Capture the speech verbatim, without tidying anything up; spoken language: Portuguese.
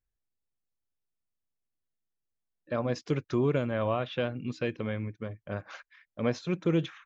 É uma estrutura, né, eu acho, é, não sei também muito bem. É. É uma estrutura de